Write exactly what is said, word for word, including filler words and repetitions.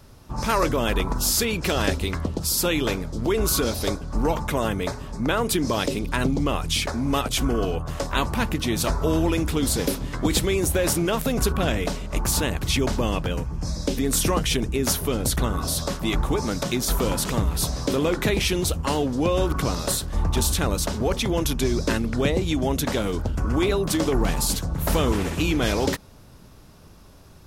Paragliding, sea kayaking, sailing, windsurfing, rock climbing, mountain biking and much, much more. Our packages are all inclusive, which means there's nothing to pay except your bar bill. The instruction is first class, the equipment is first class, the locations are world class. Just tell us what you want to do and where you want to go. We'll do the rest. Phone, email or